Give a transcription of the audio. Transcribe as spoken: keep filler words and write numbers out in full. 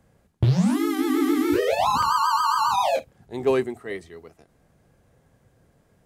and go even crazier with it.